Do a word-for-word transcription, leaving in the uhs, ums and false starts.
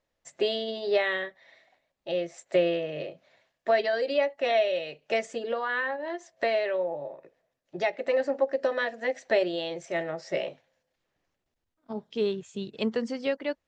pastilla, este, pues yo diría que, que sí lo hagas, pero ya que tengas un poquito más de experiencia, no sé. Ok, sí. Entonces yo creo